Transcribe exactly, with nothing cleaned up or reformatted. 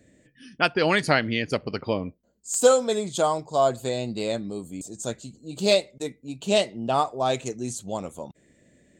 Not the only time he ends up with a clone. So many Jean-Claude Van Damme movies. It's like you, you can't you can't not like at least one of them.